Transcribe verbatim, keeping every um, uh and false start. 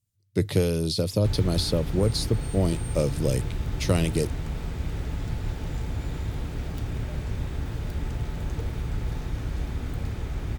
because I've thought to myself, what's the point of like trying to get